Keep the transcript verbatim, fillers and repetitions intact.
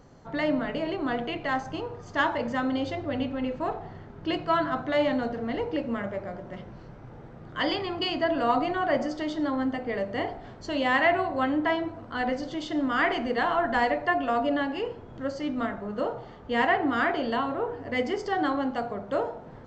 Apply ಮಾಡಿ. ಅಲ್ಲಿ multi tasking staff examination twenty twenty four click on apply ಅನ್ನೋದ್ರ ಮೇಲೆ ಕ್ಲಿಕ್ ಮಾಡಬೇಕಾಗುತ್ತೆ. ಅಲ್ಲಿ ನಿಮಗೆ ಇದರ ಲಾಗಿನ್ ಆರ್ ರಿಜಿಸ್ಟ್ರೇಷನ್ ನಾವು ಅಂತ ಕೇಳುತ್ತೆ. ಸೊ ಯಾರ್ಯಾರು ಒನ್ ಟೈಮ್ ರಿಜಿಸ್ಟ್ರೇಷನ್ ಮಾಡಿದ್ದೀರಾ ಅವ್ರು ಡೈರೆಕ್ಟಾಗಿ ಲಾಗಿನ್ ಆಗಿ ಪ್ರೊಸೀಡ್ ಮಾಡ್ಬೋದು. ಯಾರ್ಯಾರು ಮಾಡಿಲ್ಲ ಅವರು ರಿಜಿಸ್ಟರ್ ನಾವು ಅಂತ ಕೊಟ್ಟು